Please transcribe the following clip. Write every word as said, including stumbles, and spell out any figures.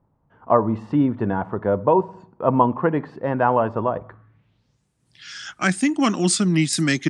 are received in Africa, both among critics and allies alike? I think one also needs to make a